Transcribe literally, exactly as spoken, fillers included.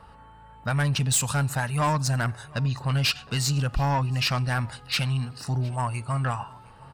و من که به سخن فریاد زنم و بیکنش به زیر پای نشاندم چنین فرومایگان را.